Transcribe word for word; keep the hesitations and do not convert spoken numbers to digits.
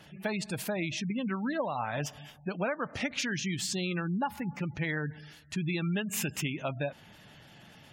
face to face, you begin to realize that whatever pictures you've seen are nothing compared to the immensity of that